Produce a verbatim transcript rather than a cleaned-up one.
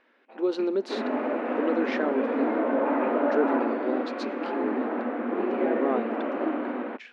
It was in the midst of another shower of hail, driven in the blasts of the keen wind, that we arrived at the little cottage.